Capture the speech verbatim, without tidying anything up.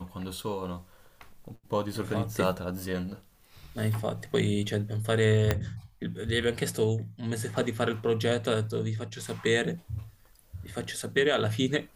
quando sono, un po' disorganizzata Infatti, l'azienda. eh, infatti, poi cioè, dobbiamo fare. il- Gli abbiamo chiesto un mese fa di fare il progetto, ha detto vi faccio sapere, vi faccio sapere alla fine.